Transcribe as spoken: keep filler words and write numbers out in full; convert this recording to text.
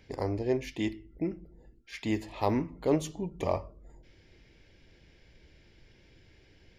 In anderen Städten steht Hamm ganz gut da.